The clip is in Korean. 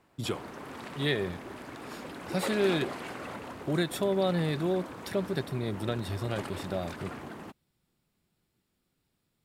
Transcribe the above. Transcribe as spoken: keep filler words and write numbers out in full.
이죠. 예. 사실 올해 초만 해도 트럼프 대통령이 무난히 재선할 것이다. 그